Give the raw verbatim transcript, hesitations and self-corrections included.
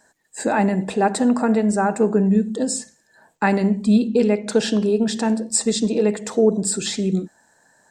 Für einen Plattenkondensator genügt es, einen dielektrischen Gegenstand zwischen die Elektroden zu schieben.